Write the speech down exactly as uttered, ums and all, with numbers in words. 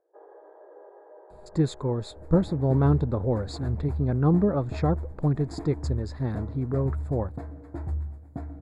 Discourse. Percival mounted the horse, and taking a number of sharp-pointed sticks in his hand, he rode forth.